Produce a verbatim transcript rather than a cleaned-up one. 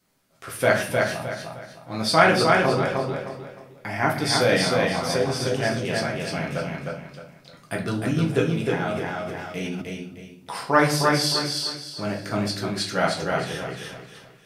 professional side. On the side of the public, I have to say, I'll say this again, yes, I yes, I am, but I believe that we have a crisis when it comes to extrapolation.